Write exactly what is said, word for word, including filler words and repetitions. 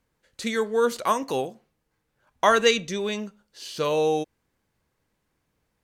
to your worst uncle, are they doing so